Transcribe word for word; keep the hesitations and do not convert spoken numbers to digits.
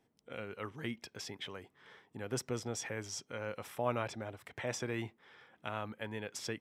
a, a REIT, essentially. You know, this business has a, a finite amount of capacity, um, and then it seeks